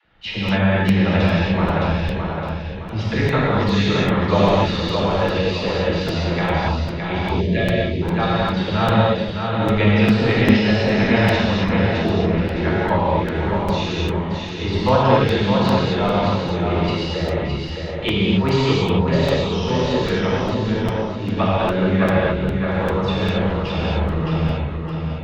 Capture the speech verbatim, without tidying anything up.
Ci non è più la gente, ma la gente, ma la gente. In stretta connessione con zone, zone del il comitato, il comitato nazionale, l'organizzazione che si ragazzi con le di raccolti, e svolgere le cose della nostra esistenza. E in questo contesto sono per il battaglio di la formazione della